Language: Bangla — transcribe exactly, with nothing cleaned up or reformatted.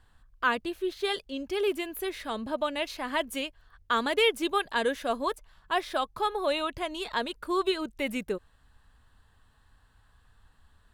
আর্টিফিশিয়াল ইন্টেলিজেন্সের সম্ভাবনার সাহায্যে আমাদের জীবন আরও সহজ আর সক্ষম হয়ে ওঠা নিয়ে আমি খুবই উত্তেজিত।